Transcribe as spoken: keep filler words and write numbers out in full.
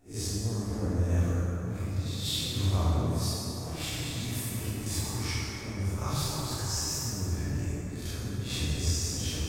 is more important than ever. Okay, she provided this. She should be thinking this push with us consistently depending determination is essential.